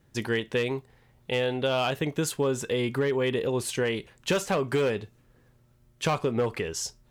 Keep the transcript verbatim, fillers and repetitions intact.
is a great thing. And uh, I think this was a great way to illustrate just how good chocolate milk is.